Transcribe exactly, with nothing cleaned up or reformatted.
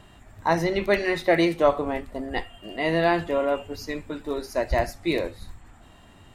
As independent studies document, the Netherlands developed simple tools such as spears.